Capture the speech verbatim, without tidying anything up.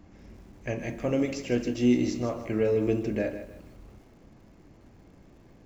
and economic strategy is not irrelevant to that